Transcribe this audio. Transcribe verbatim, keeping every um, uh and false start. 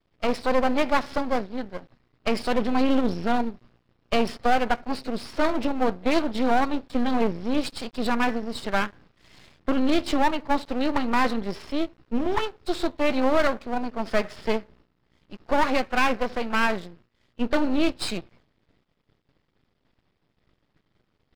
É a história da negação da vida. É a história de uma ilusão. É a história da construção de um modelo de homem que não existe e que jamais existirá. Para o Nietzsche, o homem construiu uma imagem de si muito superior ao que o homem consegue ser. E corre atrás dessa imagem. Então, Nietzsche